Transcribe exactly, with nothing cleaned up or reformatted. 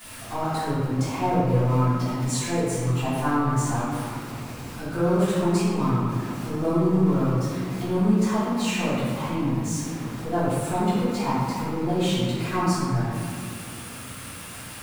Artwork and terribly alarmed at the straits in which I found myself. A girl of twenty-one, alone in the world, and only tuppence short of penniless, without a friend to protect, a relation to counsel her.